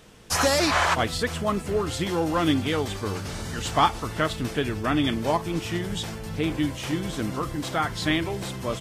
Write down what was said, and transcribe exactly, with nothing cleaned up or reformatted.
State by six one four zero Run in Galesburg, your spot for custom fitted running and walking shoes, Hey Dude shoes, and Birkenstock sandals, plus